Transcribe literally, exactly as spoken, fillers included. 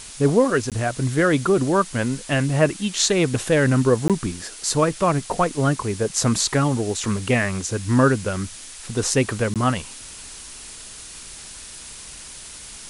They were, as it happened, very good workmen, and had each saved a fair number of rupees, so I thought it quite likely that some scoundrels from the gangs had murdered them for the sake of their money.